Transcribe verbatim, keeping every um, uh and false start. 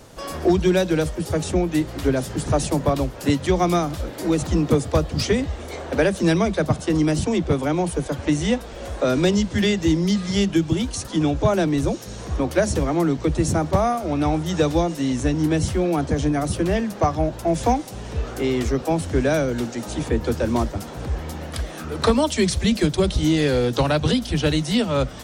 Au-delà de la frustration des, de la frustration, pardon, des dioramas où est-ce qu'ils ne peuvent pas toucher, et ben là finalement avec la partie animation ils peuvent vraiment se faire plaisir, euh, manipuler des milliers de briques qu'ils n'ont pas à la maison. Donc là c'est vraiment le côté sympa, on a envie d'avoir des animations intergénérationnelles, parents-enfants, et je pense que là l'objectif est totalement atteint. Comment tu expliques, toi qui es dans la brique, j'allais dire,